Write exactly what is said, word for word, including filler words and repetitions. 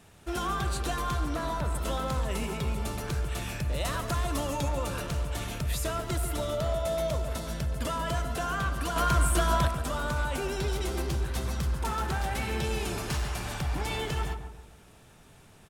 Ночь для нас двоих, я пойму все без слов. Твоя да в глазах твоих, подари мне.